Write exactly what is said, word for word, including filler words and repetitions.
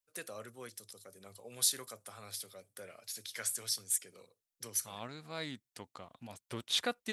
ってたアルバイトとかでなんか面白かった話とかあったら、ちょっと聞かせてほしいんですけど、どうですかね？アルバイトか。まあ、どっちかって